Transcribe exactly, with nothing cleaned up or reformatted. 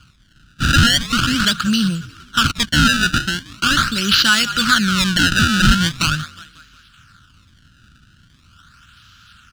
ਤੁਸੀਂ ਜ਼ਖਮੀ ਹੋ, ਹਸਪਤਾਲ ਵਿੱਚ ਹੋ, ਇਸ ਲਈ ਸ਼ਾਇਦ ਤੁਹਾਨੂੰ ਅੰਦਾਜ਼ਾ ਨਾ ਹੋ ਪਾਏ।